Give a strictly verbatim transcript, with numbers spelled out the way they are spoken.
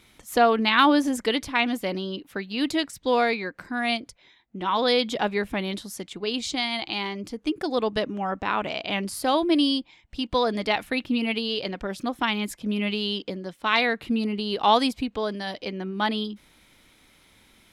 So now is as good a time as any for you to explore your current knowledge of your financial situation and to think a little bit more about it. And so many people in the debt-free community, in the personal finance community, in the FIRE community, all these people in the in the money